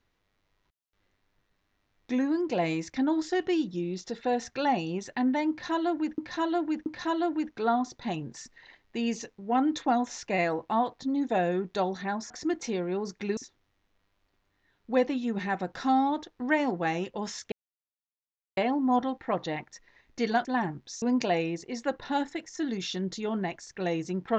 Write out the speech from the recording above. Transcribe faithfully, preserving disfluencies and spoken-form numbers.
Glue and glaze can also be used to first glaze and then colour with colour with colour with glass paints. These one twelfth scale Art Nouveau dollhouse materials glue. Whether you have a card, railway or scale model project, Deluxe Lamps Glue and Glaze is the perfect solution to your next glazing project.